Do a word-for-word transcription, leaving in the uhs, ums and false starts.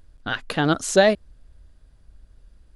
I cannot say.